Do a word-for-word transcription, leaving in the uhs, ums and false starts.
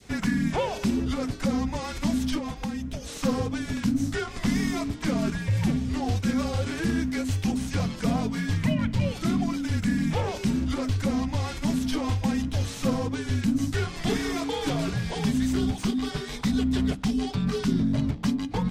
La cama nos llama y tú sabes que mía te haré. No dejaré que esto se acabe. Te morderé. La cama nos llama y tú sabes que mía te haré.